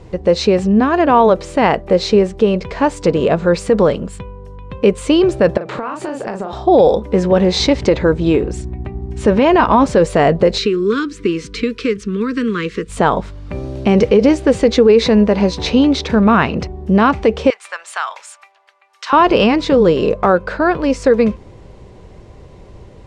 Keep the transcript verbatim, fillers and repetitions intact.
that she is not at all upset that she has gained custody of her siblings. It seems that the process as a whole is what has shifted her views. Savannah also said that she loves these two kids more than life itself, and it is the situation that has changed her mind, not the kids themselves. Todd and Julie are currently serving